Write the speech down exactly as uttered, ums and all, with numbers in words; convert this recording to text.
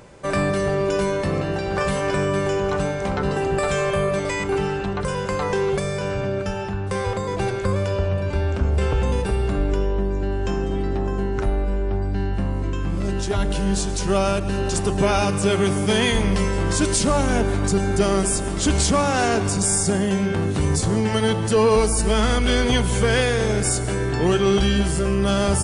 She tried just about everything. She tried to dance, she tried to sing. Too many doors slammed in your face, or it leaves a nice